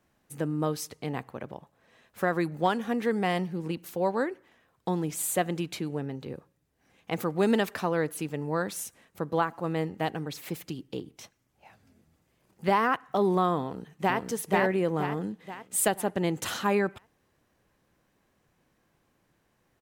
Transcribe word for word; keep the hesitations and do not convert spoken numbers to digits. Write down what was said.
the most inequitable. For every one hundred men who leap forward, only seventy-two women do. And for women of color, it's even worse. For Black women, that number's fifty-eight. Yeah. That alone, that mm. disparity that, alone, that, that, sets that, up an entire